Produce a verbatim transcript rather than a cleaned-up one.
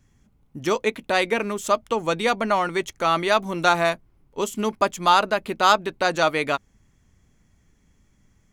ਜੋ ਇੱਕ ਟਾਈਗਰ ਨੂੰ ਸਭ ਤੋਂ ਵਧੀਆ ਬਣਾਉਣ ਵਿੱਚ ਕਾਮਯਾਬ ਹੁੰਦਾ ਹੈ, ਉਸ ਨੂੰ 'ਪਚਮਾਰ' ਦਾ ਖਿਤਾਬ ਦਿੱਤਾ ਜਾਵੇਗਾ।